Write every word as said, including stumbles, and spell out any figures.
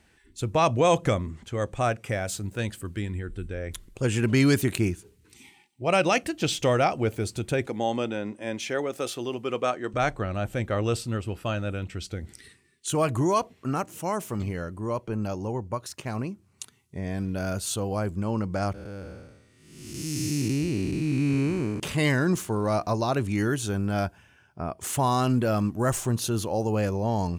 So, Bob, welcome to our podcast, and thanks for being here today. Pleasure to be with you, Keith. What I'd like to just start out with is to take a moment and, and share with us a little bit about your background. I think our listeners will find that interesting. So I grew up not far from here. I grew up in uh, Lower Bucks County, and uh, so I've known about uh, Cairn for uh, a lot of years, and uh, uh, fond um, references all the way along.